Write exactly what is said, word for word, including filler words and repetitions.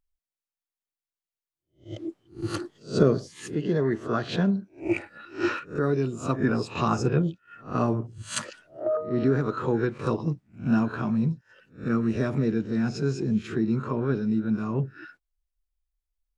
So, speaking of reflection, throwing in something else positive. Um, we do have a COVID pill now coming. You know, we have made advances in treating COVID, and even though